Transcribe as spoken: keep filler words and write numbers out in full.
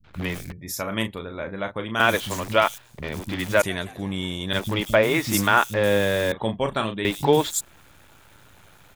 di dissalamento della, dell'acqua di mare sono già eh, utilizzati in alcuni, in alcuni paesi, ma eh, comportano dei costi